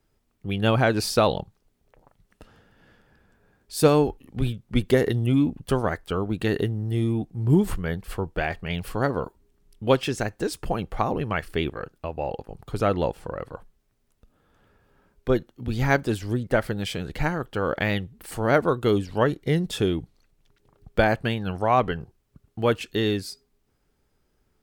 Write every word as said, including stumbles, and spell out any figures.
We know how to sell them. So we we get a new director. We get a new movement for Batman Forever, which is at this point probably my favorite of all of them because I love Forever. But we have this redefinition of the character, and Forever goes right into Batman and Robin, which is